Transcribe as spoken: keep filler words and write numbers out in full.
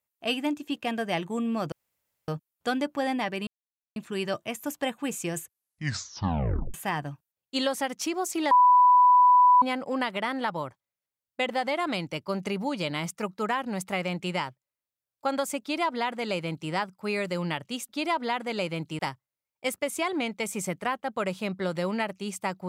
e identificando de algún modo dónde pueden haber influido estos prejuicios en el pasado. Y los archivos y la desempeñan una gran labor. Verdaderamente contribuyen a estructurar nuestra identidad. Cuando se quiere hablar de la identidad queer de un artista, quiere hablar de la identidad, especialmente si se trata, por ejemplo, de un artista queer.